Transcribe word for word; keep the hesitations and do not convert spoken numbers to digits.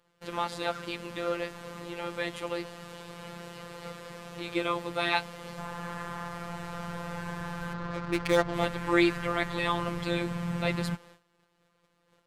to myself, keep on doing it, you know, eventually you get over that. But be careful not to breathe directly on them too. They just